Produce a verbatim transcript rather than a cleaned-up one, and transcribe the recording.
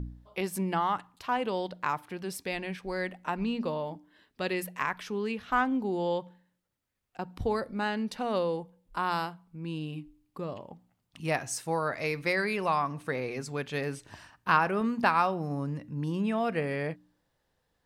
is not titled after the Spanish word amigo, but is actually Hangul, a portmanteau, amigo. Yes, for a very long phrase, which is 아름다운 미녀를